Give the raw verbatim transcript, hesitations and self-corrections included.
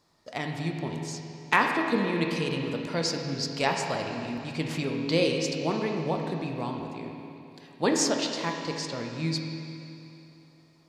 and viewpoints. After communicating with a person who's gaslighting you, you can feel dazed, wondering what could be wrong with you. When such tactics are used,